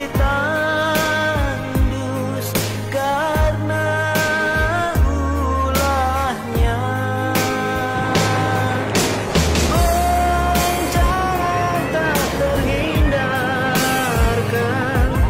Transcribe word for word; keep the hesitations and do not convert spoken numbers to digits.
tandus karena ulahnya. Bencana tak terhindarkan,